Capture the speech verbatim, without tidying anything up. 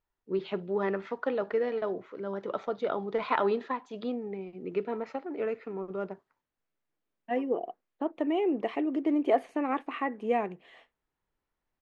ويحبوها. أنا بافكّر لو كده لو ف لو هتبقى فاضية أو متاحة أو ينفع تيجي ن نجيبها مثلًا، إيه رأيك في الموضوع ده؟ ايوه. طب تمام، ده حلو جدا ان انت اساسا عارفه حد يعني.